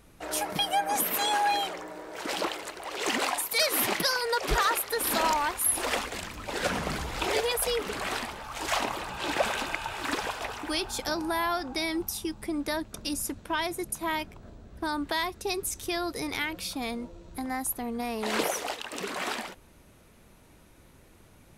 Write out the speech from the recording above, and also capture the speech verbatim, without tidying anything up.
Tripping on the ceiling! Still spilling the pasta sauce! Which allowed them to conduct a surprise attack. Combatants killed in action. And that's their names.